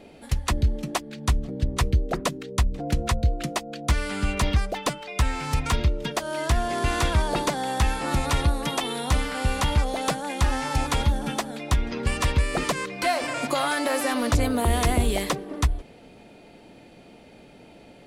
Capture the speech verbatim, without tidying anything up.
Kondoza mutima, yeah.